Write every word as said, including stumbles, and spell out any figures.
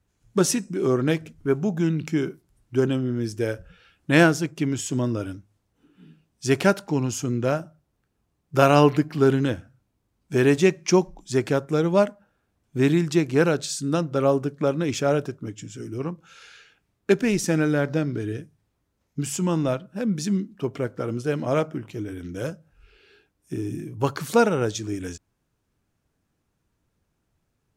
Basit bir örnek ve bugünkü dönemimizde ne yazık ki Müslümanların zekat konusunda daraldıklarını, verecek çok zekatları var, verilecek yer açısından daraldıklarına işaret etmek için söylüyorum. Epey senelerden beri Müslümanlar hem bizim topraklarımızda hem Arap ülkelerinde e, vakıflar aracılığıyla